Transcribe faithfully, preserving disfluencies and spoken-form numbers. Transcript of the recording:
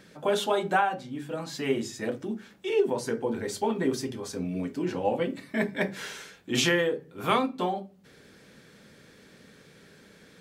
Qual é a sua idade em francês, certo? E você pode responder, eu sei que você é muito jovem. J'ai vingt ans.